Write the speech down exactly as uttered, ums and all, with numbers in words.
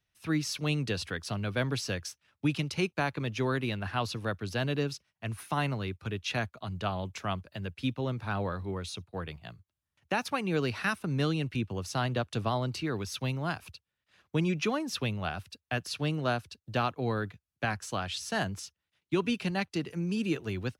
three swing districts on November sixth, we can take back a majority in the House of Representatives and finally put a check on Donald Trump and the people in power who are supporting him. That's why nearly half a million people have signed up to volunteer with Swing Left. When you join Swing Left at swingleft.org backslash sense, you'll be connected immediately with